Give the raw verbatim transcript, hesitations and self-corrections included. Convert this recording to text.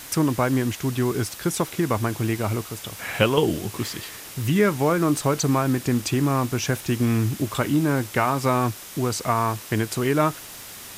Und bei mir im Studio ist Christoph Kehlbach, mein Kollege. Hallo Christoph. Hallo, grüß dich. Wir wollen uns heute mal mit dem Thema beschäftigen: Ukraine, Gaza, U S A, Venezuela.